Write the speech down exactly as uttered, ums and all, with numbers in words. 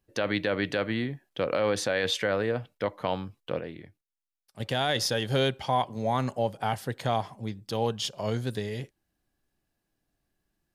w w w dot o s a australia dot com dot a u. Okay, so you've heard part one of Africa with Dodge over there.